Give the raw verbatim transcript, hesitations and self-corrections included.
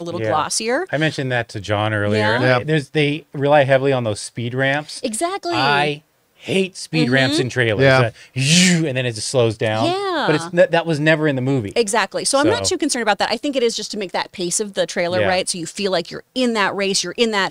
a little yeah. glossier. I mentioned that to John earlier. Yeah. Yeah. There's, they rely heavily on those speed ramps. Exactly. I hate speed mm-hmm. ramps in trailers. Yeah. Uh, and then it just slows down. Yeah. But it's, that, that was never in the movie. Exactly. So, so I'm not too concerned about that. I think it is just to make that pace of the trailer, yeah. right? So you feel like you're in that race, you're in that